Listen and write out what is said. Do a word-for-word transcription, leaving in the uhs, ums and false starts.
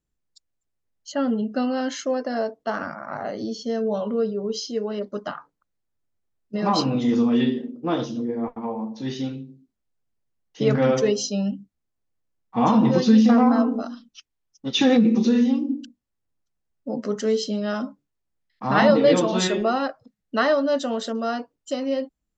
像你刚刚说的打一些网络游戏，我也不打，没有那兴趣，你什么也那你什么业余爱好啊？追星、听也不追歌星，啊？你不听歌一追星吗？般般吧。你确定你不追星我不追星啊，哪啊？有你没有那种什追？么，哪有那种什么天天